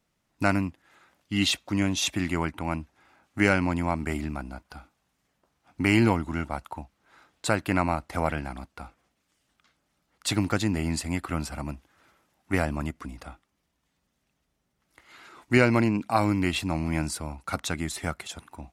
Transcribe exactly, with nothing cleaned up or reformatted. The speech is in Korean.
나는 이십구 년 십일 개월 동안 외할머니와 매일 만났다. 매일 얼굴을 봤고 짧게나마 대화를 나눴다. 지금까지 내 인생에 그런 사람은 외할머니뿐이다. 외할머니는 아흔넷이 넘으면서 갑자기 쇠약해졌고